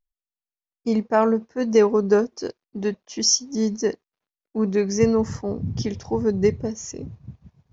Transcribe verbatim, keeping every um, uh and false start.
Il parle peu d'Hérodote, de Thucydide ou de Xénophon, qu'il trouve dépassés.